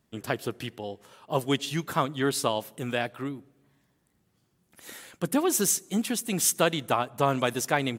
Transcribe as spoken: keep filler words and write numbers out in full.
types of people, of which you count yourself in that group. But there was this interesting study do- done by this guy named